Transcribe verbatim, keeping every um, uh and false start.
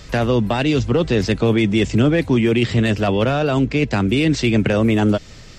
detectado varios brotes de COVID diecinueve cuyo origen es laboral, aunque también siguen predominando